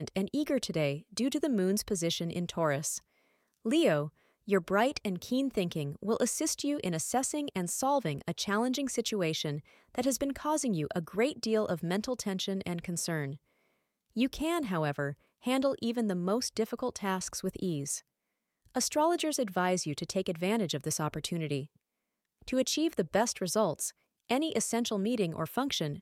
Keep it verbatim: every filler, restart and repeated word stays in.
and eager today due to the moon's position in Taurus. Leo, your bright and keen thinking will assist you in assessing and solving a challenging situation that has been causing you a great deal of mental tension and concern. You can, however, handle even the most difficult tasks with ease. Astrologers advise you to take advantage of this opportunity. To achieve the best results, any essential meeting or function